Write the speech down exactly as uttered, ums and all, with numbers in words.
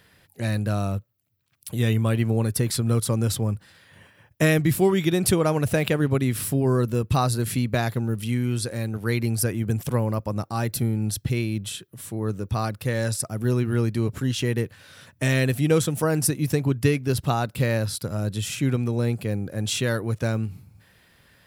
And, uh, yeah, you might even want to take some notes on this one. And before we get into it, I want to thank everybody for the positive feedback and reviews and ratings that you've been throwing up on the iTunes page for the podcast. I really, really do appreciate it. And if you know some friends that you think would dig this podcast, uh, just shoot them the link and, and share it with them.